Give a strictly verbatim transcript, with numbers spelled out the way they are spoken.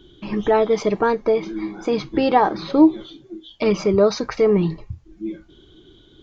ejemplar de Cervantes se inspira su "El celoso extremeño".